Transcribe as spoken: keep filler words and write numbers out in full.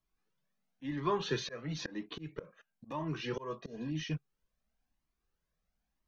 Il vend ses services à l'équipe Banque Giraud Lotteries.